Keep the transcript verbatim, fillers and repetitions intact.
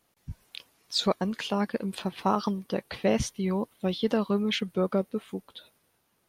Zur Anklage im Verfahren der Quaestio war jeder römische Bürger befugt.